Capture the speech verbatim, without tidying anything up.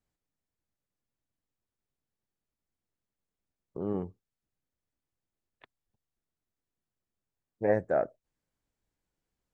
Hum, verdade.